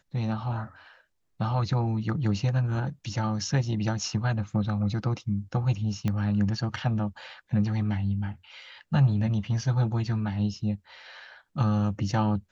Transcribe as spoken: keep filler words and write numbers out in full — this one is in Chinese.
对，然后然后就有有些那个比较设计比较奇怪的服装，我就都挺都会挺喜欢，有的时候看到可能就会买一买。那你呢？你平时会不会就买一些呃比较